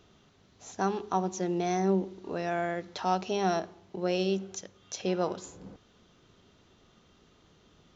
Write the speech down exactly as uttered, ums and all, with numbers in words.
Some of the men were talking at wait tables.